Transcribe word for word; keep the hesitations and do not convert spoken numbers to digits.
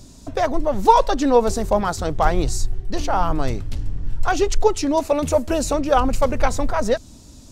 Pergunta, volta de novo essa informação aí, país. Deixa a arma aí. A gente continua falando sobre apreensão de arma de fabricação caseira.